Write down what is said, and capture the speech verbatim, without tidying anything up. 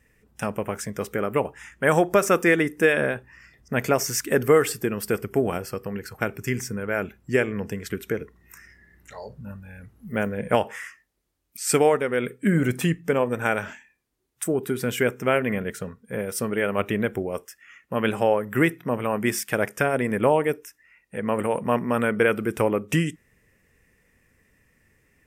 Tampa faktiskt inte har spelat bra. Men jag hoppas att det är lite sån här klassisk adversity de stöter på här, så att de liksom skärper till sig när det väl gäller någonting i slutspelet. Ja. Men, men ja, så var det väl urtypen av den här tjugohundratjugoett-värvningen liksom, eh, som vi redan varit inne på, att man vill ha grit, man vill ha en viss karaktär in i laget, eh, man, vill ha, man, man är beredd att betala dyrt